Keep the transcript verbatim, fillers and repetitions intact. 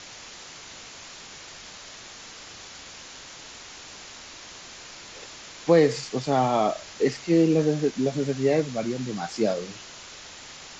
Pues, o sea, es que las, nece- las necesidades varían demasiado.